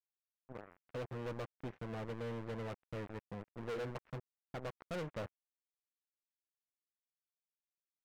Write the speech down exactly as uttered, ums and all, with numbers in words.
telefonuna bakıyorsun, abonelerin üzerine vakit ayırıyorsun. Burada en baksan bakarız da